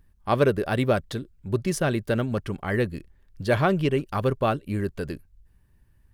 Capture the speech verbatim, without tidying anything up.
அவரது அறிவாற்றல், புத்திசாலித்தனம் மற்றும் அழகு ஜஹாங்கீரை அவர்பால் இழுத்தது.